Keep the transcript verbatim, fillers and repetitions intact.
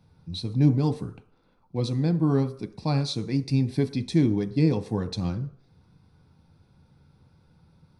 of New Milford, was a member of the class of eighteen fifty-two at Yale for a time.